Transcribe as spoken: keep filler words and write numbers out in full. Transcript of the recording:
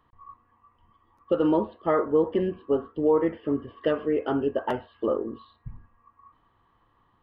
For the most part, Wilkins was thwarted from discovery under the ice floes.